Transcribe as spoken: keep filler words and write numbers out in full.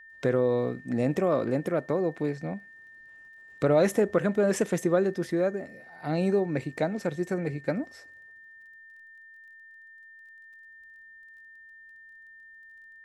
pero le entro, le entro a todo, pues, ¿no? Pero a este, por ejemplo, en este festival de tu ciudad, eh, ¿han ido mexicanos, artistas mexicanos?